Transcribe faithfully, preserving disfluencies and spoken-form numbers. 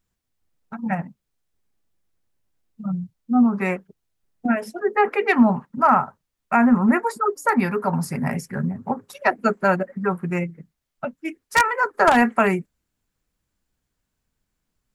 はい。うん、なので、はい、それだけでも、まあ、あ、でも梅干しの大きさによるかもしれないですけどね。大きいやつだったら大丈夫で、まあちっちゃめだったらやっぱり